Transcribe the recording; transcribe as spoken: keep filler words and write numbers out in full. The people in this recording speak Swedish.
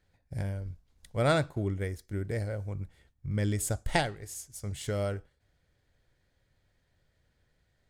Eh, och en annan cool racebrud, det är hon Melissa Paris som kör